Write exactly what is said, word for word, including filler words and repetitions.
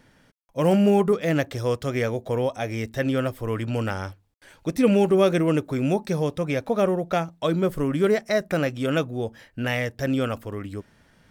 oro mundu ena kihoto gia gukorwo agietanio na bururi muna gutire mundu wagirwo ni kuimwo kihoto gia kugaruruka oime bururi uria etanagio naguo na etanio na bururi